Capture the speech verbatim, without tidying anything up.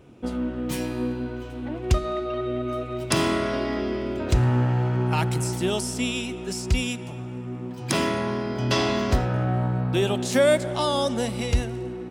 I can still see the steeple, little church on the hill.